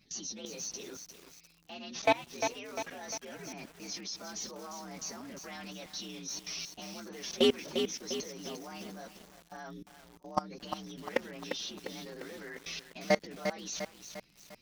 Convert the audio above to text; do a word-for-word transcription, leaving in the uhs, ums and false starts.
He's made us do. And in fact, this Arrow-Cross government is responsible all on its own of rounding up Jews. And one of their favorite things was to, you know, line them up um, along the Danube River and just shoot them into the river and let their bodies